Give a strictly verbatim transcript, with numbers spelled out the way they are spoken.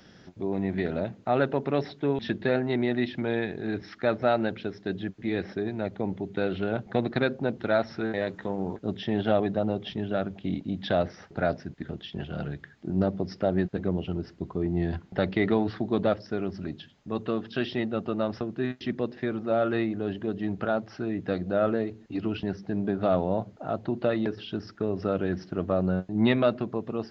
było niewiele, ale po prostu czytelnie mieliśmy wskazane przez te G P S-y na komputerze konkretne trasy, jaką odśnieżały dane odśnieżarki i czas pracy tych odśnieżarek. Na podstawie tego możemy spokojnie takiego usługodawcę rozliczyć, bo to wcześniej no to nam sołtysi potwierdzali ilość godzin pracy i tak dalej i różnie z tym bywało, a tutaj jest wszystko zarejestrowane. Nie ma tu po prostu